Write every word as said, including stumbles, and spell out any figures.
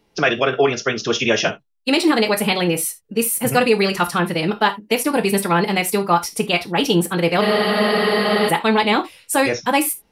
estimated what an audience brings to a studio show. You mentioned how the networks are handling this. This has mm-hmm. got to be a really tough time for them, but they've still got a business to run and they've still got to get ratings under their belt. Is that home right now? So yes. are they